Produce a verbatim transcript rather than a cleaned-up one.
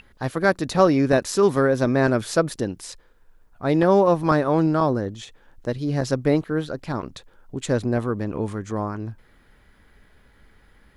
I forgot to tell you that Silver is a man of substance. I know of my own knowledge that he has a banker's account which has never been overdrawn.